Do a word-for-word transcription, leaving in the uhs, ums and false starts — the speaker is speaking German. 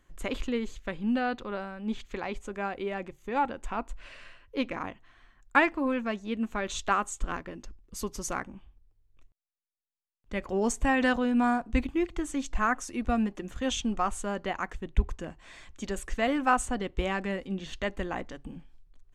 tatsächlich verhindert oder nicht vielleicht sogar eher gefördert hat. Egal. Alkohol war jedenfalls staatstragend, sozusagen. Der Großteil der Römer begnügte sich tagsüber mit dem frischen Wasser der Aquädukte, die das Quellwasser der Berge in die Städte leiteten.